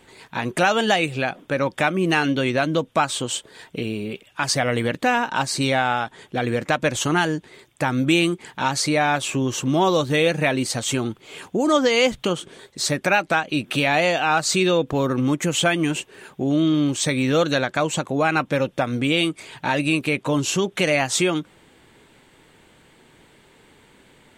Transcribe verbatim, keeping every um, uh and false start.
anclado en la isla, pero caminando y dando pasos eh, hacia la libertad, hacia la libertad personal, también hacia sus modos de realización. Uno de estos se trata, y que ha, ha sido por muchos años un seguidor de la causa cubana, pero también alguien que con su creación